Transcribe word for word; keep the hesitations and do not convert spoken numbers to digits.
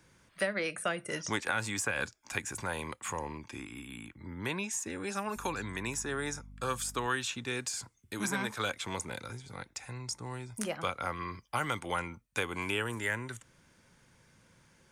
Very excited. Which, as you said, takes its name from the mini-series, I want to call it a mini-series of stories she did. It was mm-hmm. in the collection, wasn't it? I think it was like ten stories. Yeah. But um, I remember when they were nearing the end of